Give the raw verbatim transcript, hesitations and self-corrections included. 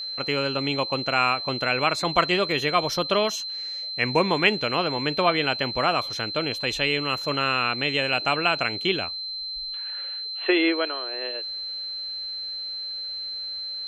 partido del domingo contra, contra el Barça, un partido que os llega a vosotros en buen momento, ¿no? De momento va bien la temporada, José Antonio, estáis ahí en una zona media de la tabla tranquila. Sí, bueno, eh,